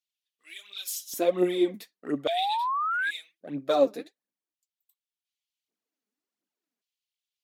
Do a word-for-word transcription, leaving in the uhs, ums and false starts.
Reamless, semi-reamed, rebated, ream, and belted.